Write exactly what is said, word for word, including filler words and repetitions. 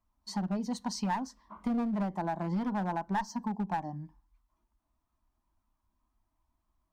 Serveis especials tenen dret a la reserva de la plaça que ocuparen.